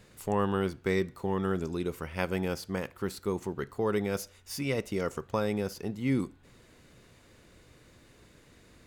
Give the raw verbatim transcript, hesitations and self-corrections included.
Performers, Babe Corner, the Lido for having us, Matt Crisco for recording us, C I T R for playing us, and you.